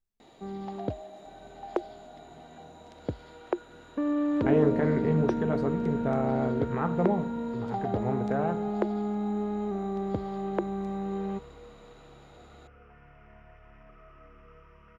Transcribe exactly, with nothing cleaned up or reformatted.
ايا كان ايه المشكله يا صديقي، انت معاك ضمان، معاك الضمان بتاعك.